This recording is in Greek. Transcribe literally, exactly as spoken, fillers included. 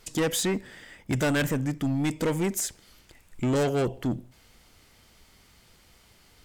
σκέψη ήταν να έρθει αντί του Μίτροβιτς λόγω του